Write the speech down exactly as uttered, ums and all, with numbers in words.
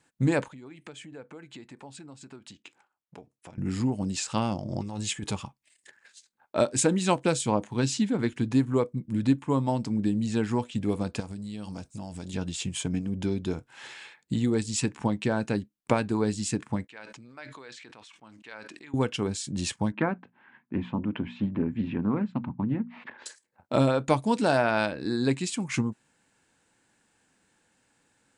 mais a priori pas celui d'Apple qui a été pensé dans cette optique. Bon, enfin, le jour où on y sera, on en discutera. Euh, sa mise en place sera progressive avec le, développe- le déploiement donc, des mises à jour qui doivent intervenir maintenant, on va dire d'ici une semaine ou deux, de iOS dix-sept point quatre, iPadOS dix-sept point quatre, macOS quatorze point quatre et watchOS dix point quatre, et sans doute aussi de visionOS, en tant qu'on y est. Euh, par contre, la, la question que je me